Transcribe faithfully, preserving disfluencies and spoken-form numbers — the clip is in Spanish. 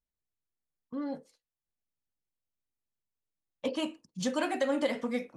Mm, Es que yo creo que tengo interés porque